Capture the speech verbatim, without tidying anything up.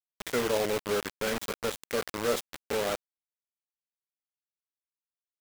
covered all over everything, so it has to start to rust before I